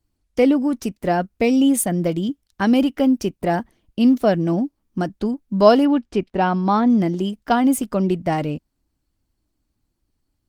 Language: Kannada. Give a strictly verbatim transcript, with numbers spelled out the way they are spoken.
ತೆಲುಗು ಚಿತ್ರ ಪೆಳ್ಲಿ ಸಂದಡಿ, ಅಮೆರಿಕನ್ ಚಿತ್ರ ಇನ್ಫರ್ನೋ ಮತ್ತು ಬಾಲಿವುಡ್ ಚಿತ್ರ ಮಾನ್ ನಲ್ಲಿ ಕಾಣಿಸಿಕೊಂಡಿದ್ದಾರೆ.